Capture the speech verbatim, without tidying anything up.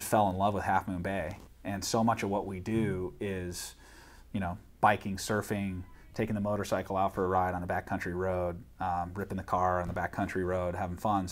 fell in love with Half Moon Bay. And so much of what we do is, you know, biking, surfing, taking the motorcycle out for a ride on a backcountry road, um, ripping the car on the backcountry road, having fun.